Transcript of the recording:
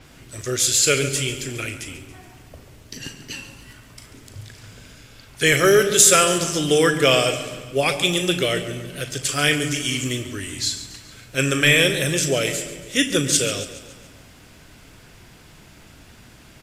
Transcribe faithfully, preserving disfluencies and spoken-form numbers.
and verses seventeen through nineteen. They heard the sound of the Lord God walking in the garden at the time of the evening breeze, and the man and his wife hid themselves